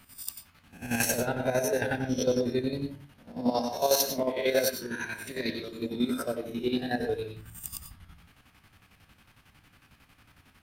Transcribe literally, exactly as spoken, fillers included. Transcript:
مثلا بعضی همینجا رو ببین ما خاص ما غیر از اگه رو ببینید کار دیگه ای نداریم.